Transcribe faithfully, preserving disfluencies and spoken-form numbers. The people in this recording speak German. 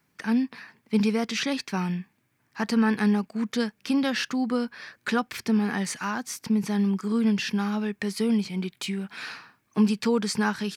Dann, wenn die Werte schlecht waren, hatte man eine gute Kinderstube, klopfte man als Arzt mit seinem grünen Schnabel persönlich an die Tür, um die Todesnachricht